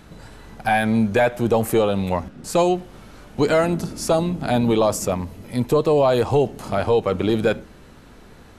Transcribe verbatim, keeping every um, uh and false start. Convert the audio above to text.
And that we don't feel anymore. So we earned some and we lost some. In total, I hope, I hope, I believe that